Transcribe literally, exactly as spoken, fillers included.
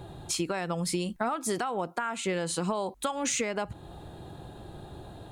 奇怪的东西。然后直到我大学的时候，中学的